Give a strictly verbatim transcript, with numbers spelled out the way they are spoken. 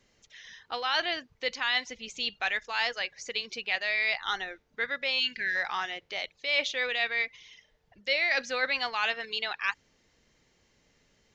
A lot of the times if you see butterflies like sitting together on a riverbank or on a dead fish or whatever, they're absorbing a lot of amino acids